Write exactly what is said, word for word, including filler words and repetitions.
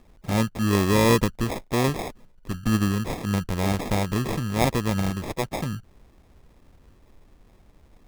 onto a road at this force to do the instrument of our salvation rather than our destruction.